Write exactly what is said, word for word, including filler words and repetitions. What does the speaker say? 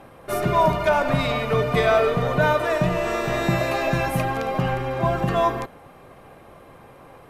Camino que alguna vez